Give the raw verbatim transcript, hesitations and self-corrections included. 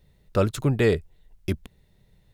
తలుచుకుంటే ఇప్